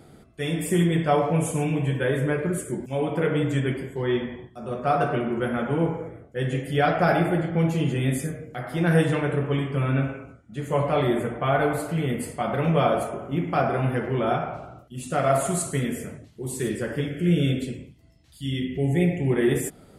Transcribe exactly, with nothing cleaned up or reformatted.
tem que se limitar ao consumo de dez metros cúbicos. Uma outra medida que foi adotada pelo governador é de que a tarifa de contingência aqui na região metropolitana de Fortaleza para os clientes padrão básico e padrão regular estará suspensa. Ou seja, aquele cliente que porventura esse